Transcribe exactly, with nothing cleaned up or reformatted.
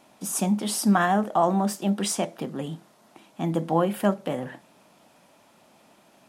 The center smiled almost imperceptibly, and the boy felt better.